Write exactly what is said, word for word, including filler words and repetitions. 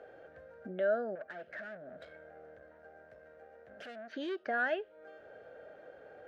No, I can't. Can he die?